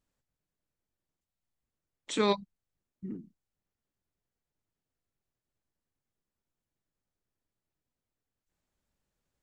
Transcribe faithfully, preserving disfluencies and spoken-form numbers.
就嗯